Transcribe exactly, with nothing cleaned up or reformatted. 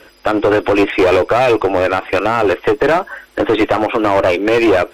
tanto de policía local como de nacional, etcétera, necesitamos una hora y media